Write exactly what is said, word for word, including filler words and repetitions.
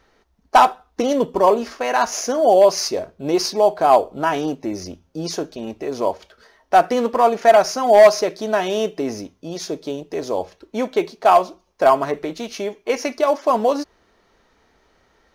Está tendo proliferação óssea nesse local, na êntese. Isso aqui é entesófito. Está tendo proliferação óssea aqui na êntese. Isso aqui é entesófito. E o que que causa? Trauma repetitivo. Esse aqui é o famoso